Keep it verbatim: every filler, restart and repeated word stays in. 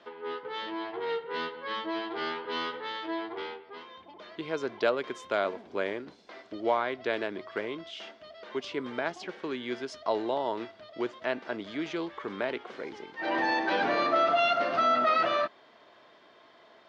He has a delicate style of playing, wide dynamic range, which he masterfully uses along with an unusual chromatic phrasing.